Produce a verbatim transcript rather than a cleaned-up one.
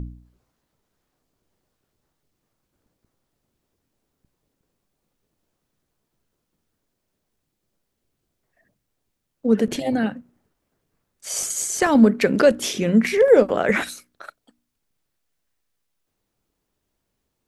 我的天呐，项目整个停滞了，然后